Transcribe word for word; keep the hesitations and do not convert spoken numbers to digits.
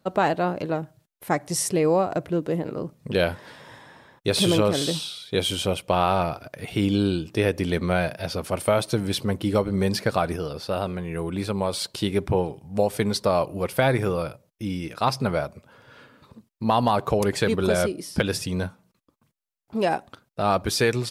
medarbejdere, eller faktisk slaver, er blevet behandlet. Ja, jeg synes, også, jeg synes også bare, hele det her dilemma, altså for det første, hvis man gik op i menneskerettigheder, så havde man jo ligesom også kigget på, hvor findes der uretfærdigheder i resten af verden. Meget, meget kort eksempel er Palæstina. Ja. Der er besættelse